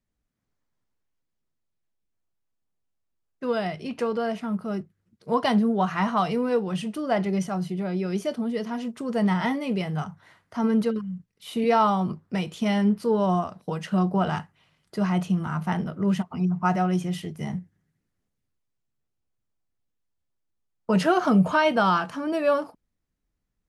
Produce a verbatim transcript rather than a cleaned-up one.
对，一周都在上课。我感觉我还好，因为我是住在这个校区这儿，有一些同学他是住在南安那边的，他们就需要每天坐火车过来，就还挺麻烦的，路上也花掉了一些时间。火车很快的，他们那边